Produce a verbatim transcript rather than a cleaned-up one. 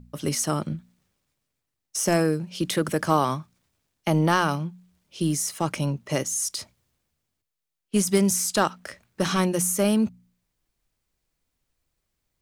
lovely son. So he took the car, and now he's fucking pissed. He's been stuck behind the same